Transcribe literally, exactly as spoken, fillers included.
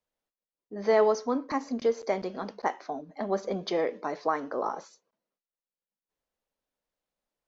There was one passenger standing on the platform and was injured by flying glass.